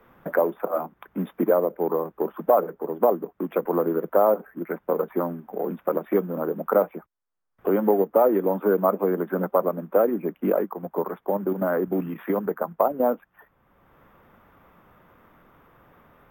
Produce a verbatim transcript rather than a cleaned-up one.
una causa inspirada por, por su padre, por Osvaldo, lucha por la libertad y restauración o instalación de una democracia. Estoy en Bogotá y el once de marzo hay elecciones parlamentarias y aquí hay, como corresponde, una ebullición de campañas.